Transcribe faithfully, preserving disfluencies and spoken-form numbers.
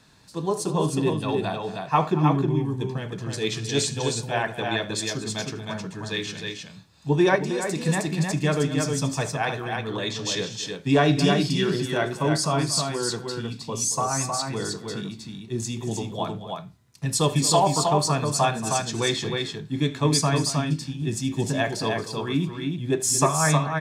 But let's suppose we didn't know that. How could we remove the parameterization just knowing the fact that we have this trigonometric parameterization? Well, the idea is to connect these together using some Pythagorean relationship. The idea here is that cosine squared of t plus sine squared of t is equal to one. And so if you solve for cosine and sine in this situation, you get cosine t is equal to x over three. You get sine